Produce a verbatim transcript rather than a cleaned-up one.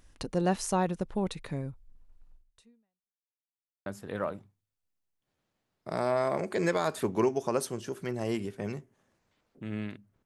at the left side of the portico. بس ايه رأيك؟ آه ممكن نبعت في الجروب وخلاص ونشوف مين هيجي، فاهمني؟ امم